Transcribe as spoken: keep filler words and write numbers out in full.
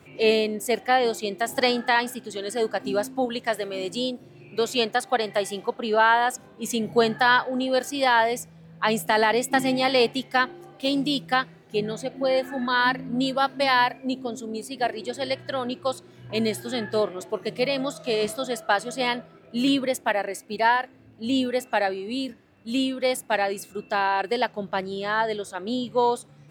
en cerca de doscientas treinta instituciones educativas públicas de Medellín, doscientas cuarenta y cinco privadas y cincuenta universidades, a instalar esta señalética que indica que no se puede fumar, ni vapear, ni consumir cigarrillos electrónicos en estos entornos, porque queremos que estos espacios sean libres para respirar, libres para vivir, libres para disfrutar de la compañía de los amigos,